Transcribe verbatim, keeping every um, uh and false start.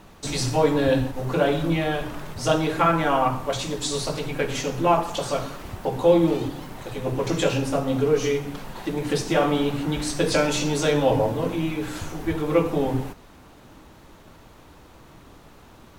z wojny w Ukrainie, zaniechania właściwie przez ostatnie kilkadziesiąt lat w czasach pokoju, takiego poczucia, że nic nam nie grozi, tymi kwestiami nikt specjalnie się nie zajmował. No i w ubiegłym roku